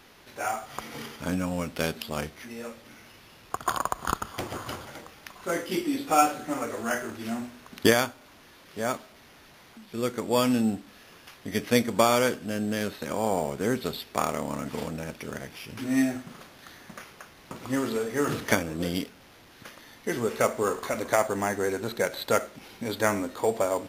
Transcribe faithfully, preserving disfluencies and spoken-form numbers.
Stop. I know what that's like. Yep. So I keep these pots, it's kind of like a record, you know? Yeah. Yeah. You look at one and you can think about it, and then they'll say, oh, there's a spot I want to go in that direction. Yeah. Here was a, here was kind of neat. Here's where the copper, the copper migrated. This got stuck. It was down in the coal pile.